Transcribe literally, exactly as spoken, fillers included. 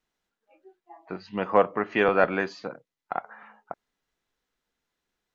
Entonces mejor prefiero darles a,